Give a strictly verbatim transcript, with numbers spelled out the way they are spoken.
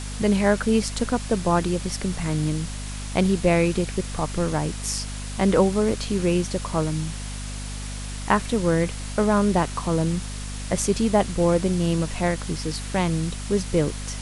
Then Heracles took up the body of his companion, and he buried it with proper rites, and over it he raised a column. Afterward, around that column, a city that bore the name of Heracles' friend was built,